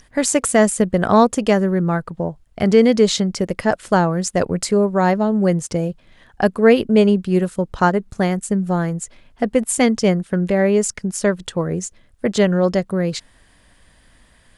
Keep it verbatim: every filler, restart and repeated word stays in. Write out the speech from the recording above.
Her success had been altogether remarkable, and in addition to the cut flowers that were to arrive on Wednesday, a great many beautiful potted plants and vines had been sent in from various conservatories for general decoration.